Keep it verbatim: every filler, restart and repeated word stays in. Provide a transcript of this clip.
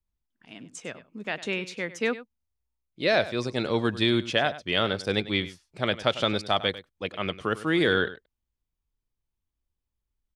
I am too. We got J H here too. Yeah, it feels like an overdue chat, to be honest. I think we've kind of touched on this topic like on the periphery, or